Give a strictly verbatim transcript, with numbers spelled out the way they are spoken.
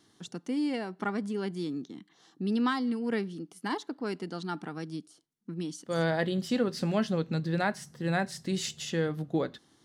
что ты проводила деньги. Минимальный уровень, ты знаешь, какой ты должна проводить в месяц? Ориентироваться можно вот на двенадцать-тринадцать тысяч в год.